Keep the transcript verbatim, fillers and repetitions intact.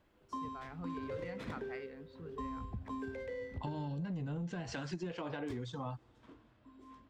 吧，然后也有点卡牌元素这样。哦，那你能再详细介绍一下这个游戏吗？